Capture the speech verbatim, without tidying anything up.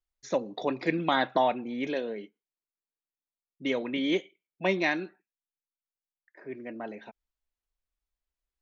ส่งคนขึ้นมาตอนนี้เลยเดี๋ยวนี้ไม่งั้นคืนเงินมาเลยครับ